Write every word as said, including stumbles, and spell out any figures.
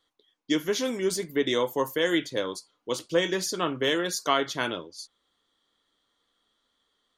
The official music video for "Fairy Tales" was playlisted on various Sky channels.